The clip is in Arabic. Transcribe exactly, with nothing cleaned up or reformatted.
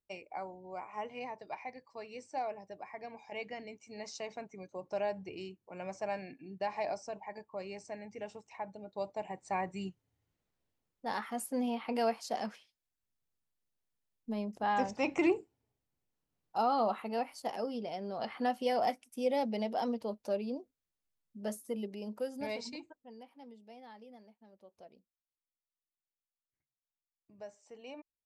إيه، او هل هي هتبقى حاجة كويسة ولا هتبقى حاجة محرجة ان انتي الناس شايفة انتي متوترة قد ايه، ولا مثلا ده هيأثر بحاجة كويسة ان انتي لو شفتي حد متوتر هتساعديه؟ لا، احس ان هي حاجة وحشة قوي. ما ينفعش. تفتكري؟ اه، حاجة وحشة قوي لانه احنا في اوقات كتيرة بنبقى متوترين، بس اللي بينقذنا في ماشي. الموقف ان احنا مش باين علينا ان احنا متوترين. بس ليه